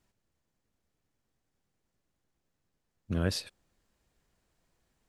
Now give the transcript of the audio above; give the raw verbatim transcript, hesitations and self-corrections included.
Ouais, c'est